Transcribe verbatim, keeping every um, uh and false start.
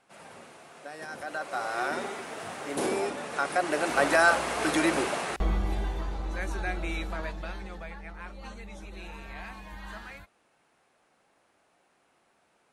Dan yang akan datang ini akan dengan harga tujuh ribu. Saya sedang di Palembang nyobain L R T-nya di sini ya.